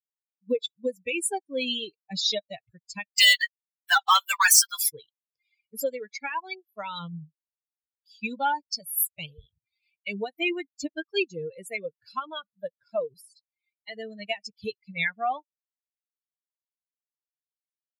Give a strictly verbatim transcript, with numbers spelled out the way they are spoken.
which was basically a ship that protected the, of the rest of the fleet. And so they were traveling from Cuba to Spain. And what they would typically do is they would come up the coast, and then when they got to Cape Canaveral,